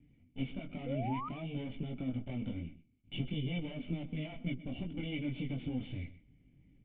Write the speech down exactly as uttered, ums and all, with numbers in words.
इसका कारण है काम वासना का रूपांतरण, क्योंकि ये वासना अपने आप में बहुत बड़ी एनर्जी का सोर्स है।